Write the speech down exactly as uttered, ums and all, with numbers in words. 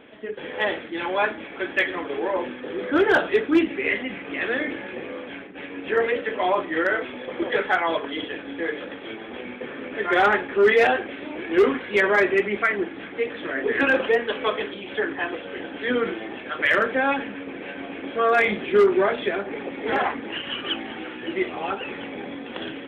Hey, you know what? Could have taken over the world. We could have. If we banded together, Germany took all of Europe, we could have had all of Asia. Seriously. Oh my God, Korea? Nukes? Yeah, right. They'd be fighting with sticks right We now. could have been the fucking Eastern Hemisphere. Dude, America? It's not like you're Russia. Yeah. It'd be awesome.